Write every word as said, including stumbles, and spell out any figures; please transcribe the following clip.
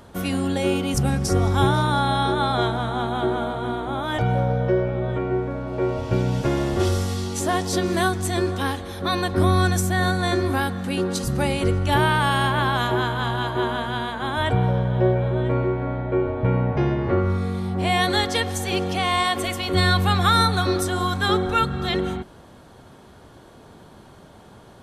Few ladies work so hard. Such a melting pot on the corner selling rock. Preachers pray to God. And the gypsy cat takes me down from Harlem to the Brooklyn.